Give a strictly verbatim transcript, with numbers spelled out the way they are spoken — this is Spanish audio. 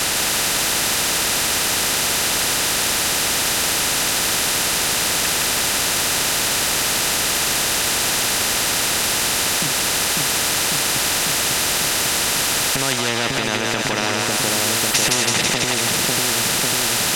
No llega a final de temporada.